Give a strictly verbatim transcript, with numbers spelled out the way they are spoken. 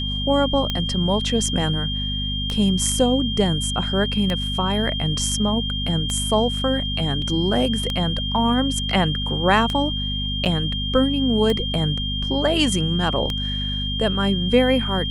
horrible and tumultuous manner came so dense a hurricane of fire and smoke and sulfur and legs and arms and gravel and burning wood and blazing metal that my very heart